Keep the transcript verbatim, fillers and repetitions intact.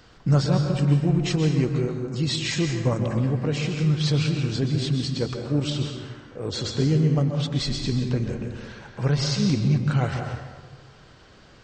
На Западе у любого человека есть счет в банке, у него просчитана вся жизнь в зависимости от курсов, состояния банковской системы и так далее. В России, мне кажется,